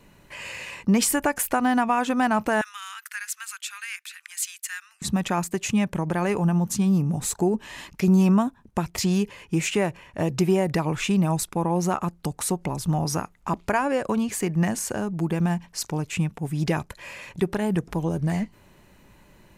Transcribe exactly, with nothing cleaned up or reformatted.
Než se tak stane, navážeme na téma, které jsme začali před měsícem. Už jsme částečně probrali onemocnění mozku. K nim patří ještě dvě další, neosporóza a toxoplasmóza. A právě o nich si dnes budeme společně povídat. Dobré dopoledne.